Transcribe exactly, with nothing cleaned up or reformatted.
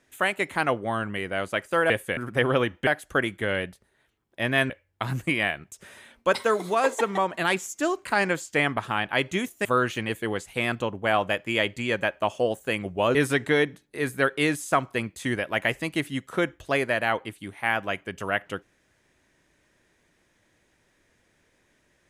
Frank had kind of warned me that I was like, third, fifth, they really, Beck's pretty good. And then on the end. But there was a moment, and I still kind of stand behind. I do think version, if it was handled well, that the idea that the whole thing was is a good, is there is something to that. Like, I think if you could play that out, if you had, like, the director